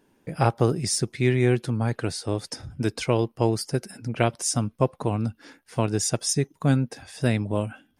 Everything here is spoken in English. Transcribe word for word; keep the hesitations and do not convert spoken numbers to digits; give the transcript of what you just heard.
Apple is superior to Microsoft, the troll posted and grabbed some popcorn for the subsequent flame war.